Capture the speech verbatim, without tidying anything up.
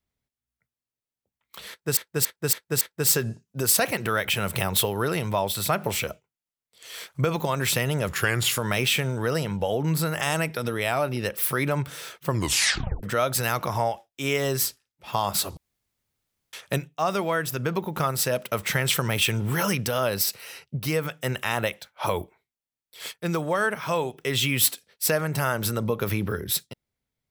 This, this, this, this, this, uh, the second direction of counsel really involves discipleship. A biblical understanding of transformation really emboldens an addict of the reality that freedom from the drugs and alcohol is possible. In other words, the biblical concept of transformation really does give an addict hope. And the word hope is used seven times in the book of Hebrews.